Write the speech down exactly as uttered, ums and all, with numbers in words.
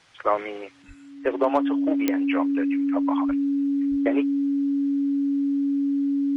اسلامی اقدامات خوبی انجام دادیم تا به حال. یعنی